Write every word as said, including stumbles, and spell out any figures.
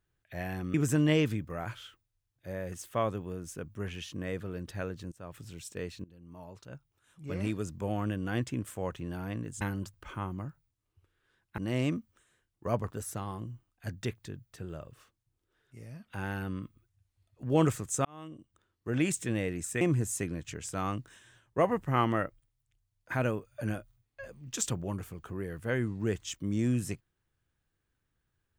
Um, he was a Navy brat. Uh, his father was a British naval intelligence officer stationed in Malta. Yeah. When he was born in nineteen forty-nine, it's and Palmer. A name, Robert the Song, Addicted to Love. Yeah. Um, wonderful song, released in eighty-six, his signature song. Robert Palmer had a, an, a just a wonderful career, very rich music.